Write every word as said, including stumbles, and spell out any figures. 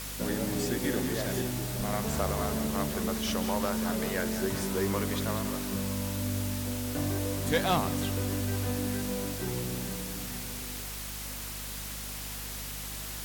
موسیقی رو میشنید. منم سلام عرض می‌کنم خدمت شما و همه عزیزایی که صدای ما رو میشنون. تئاتر